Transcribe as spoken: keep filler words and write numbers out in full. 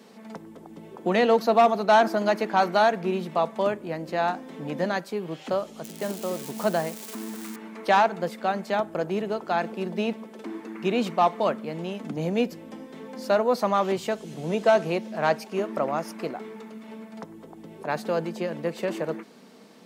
पुणे लोकसभा मतदारसंघाचे खासदार गिरीश बापट यांच्या निधनाचे वृत्त अत्यंत दुःखद आहे। चार दशकांच्या प्रदीर्घ कारकिर्दीत गिरीश बापट यांनी नेहमीच सर्वसमावेशक भूमिका घेत राजकीय प्रवास केला। राष्ट्रवादीचे अध्यक्ष शरद